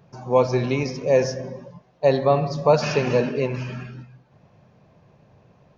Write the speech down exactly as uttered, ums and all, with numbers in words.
was released as album's first single in